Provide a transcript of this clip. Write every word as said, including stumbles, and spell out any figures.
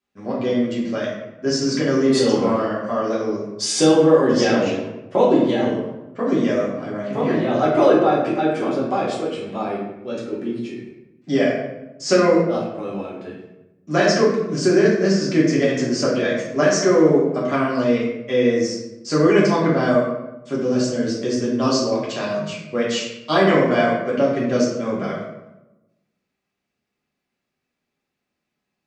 And what game would you play? This is gonna lead into Silver. our, our little Silver or yellow? discussion. Probably yellow. Probably yellow, I reckon. Probably yeah. yellow. I'd probably buy. I'd try to buy a Switch and buy Let's Go Pikachu. Yeah. So that's probably what I would do. Let's Go. So th this is good to get into the subject. Let's Go apparently is. So we're going to talk about, for the listeners, is the Nuzlocke challenge, which I know about, but Duncan doesn't know about.